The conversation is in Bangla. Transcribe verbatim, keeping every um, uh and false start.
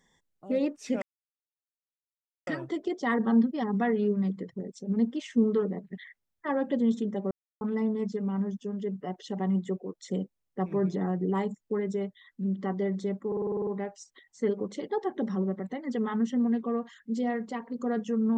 এই আচ্ছা। সেখান থেকে চার বান্ধবী আবার রিউনাইটেড হয়েছে, মানে কি সুন্দর ব্যাপার। আরো একটা জিনিস চিন্তা করো, অনলাইনে যে মানুষজন যে ব্যবসা বাণিজ্য করছে, হুম তারপর হুম। যা লাইভ করে যে উম, তাদের যে প্রোডাক্টস সেল করছে, এটাও তো একটা ভালো ব্যাপার, তাই না? যে মানুষের মনে করো যে আর চাকরি করার জন্য